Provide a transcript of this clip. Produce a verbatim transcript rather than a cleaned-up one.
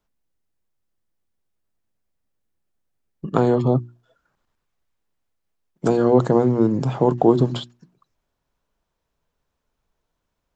ايوه فاهم. ايوه هو كمان من حوار قوته بت-